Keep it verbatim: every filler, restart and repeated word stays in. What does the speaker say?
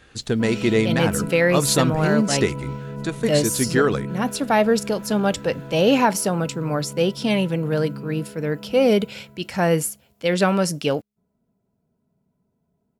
to make it a and matter of some painstaking like to fix it securely. Not survivor's guilt so much, but they have so much remorse. They can't even really grieve for their kid because there's almost guilt